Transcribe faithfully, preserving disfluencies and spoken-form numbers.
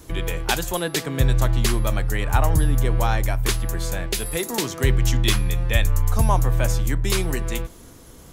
today. I just wanted to come in and talk to you about my grade. I don't really get why I got fifty percent. The paper was great, but you didn't indent. Come on, professor, you're being ridiculous.